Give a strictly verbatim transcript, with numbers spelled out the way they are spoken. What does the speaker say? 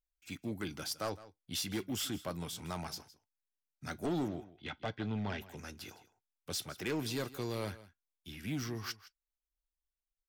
И уголь достал и себе усы под носом намазал. На голову я папину майку надел. Посмотрел в зеркало и вижу,